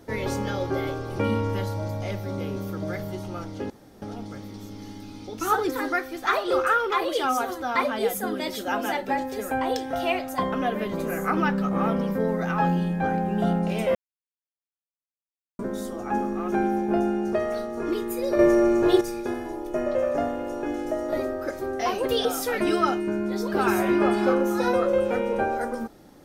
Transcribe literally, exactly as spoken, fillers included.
know that we eat vegetables every day for breakfast, lunch, and breakfast. Well, probably Sometimes for breakfast. I don't know. I don't know what y'all watch stuff. How y'all do it because I'm not a vegetarian. I eat carrots. I'm not a vegetarian. I'm like an omnivore. I'll eat like meat and so I'm an omnivore. Me too. Me too. But hey, I would eat certain. You a car? You a herbivore?